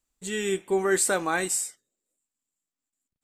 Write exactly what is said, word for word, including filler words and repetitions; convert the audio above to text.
De conversar mais.